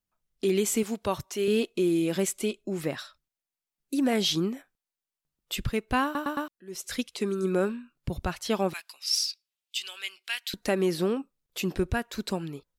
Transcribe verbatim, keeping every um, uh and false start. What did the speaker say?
et laissez-vous porter et restez ouvert. Imagine, tu prépares le strict minimum pour partir en vacances. Tu n'emmènes pas toute ta maison, tu ne peux pas tout emmener.